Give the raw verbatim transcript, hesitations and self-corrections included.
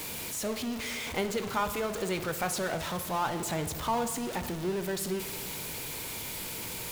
Sohi, and Tim Caulfield is a professor of health law and science policy at the University